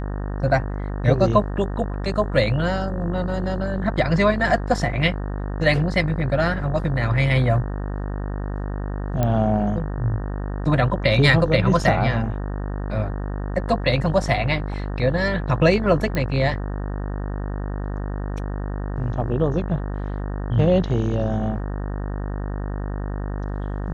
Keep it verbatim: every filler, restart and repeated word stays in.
sao ta, kiểu Cái có gì? cốt cốt cốt cái cốt truyện nó nó, nó, nó, nó hấp dẫn xíu ấy, nó ít có sạn ấy. Tôi đang muốn xem cái phim cái đó, ông có phim nào hay hay không? À, Tôi quan trọng cốt truyện phim nha, hấp cốt truyện dẫn không ít có sạn xạ nha. à? Ờ. Ít cốt truyện không có sạn ấy, kiểu nó hợp lý, nó logic này kia. Ừ, hợp lý logic à. Ừ. Thế thì à,